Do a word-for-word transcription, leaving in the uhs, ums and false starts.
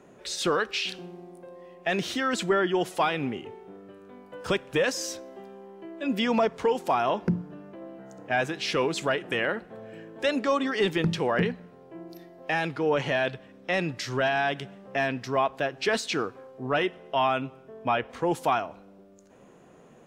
search, and here's where you'll find me. Click this and view my profile as it shows right there. Then go to your inventory and go ahead and drag and drop that gesture right on my profile.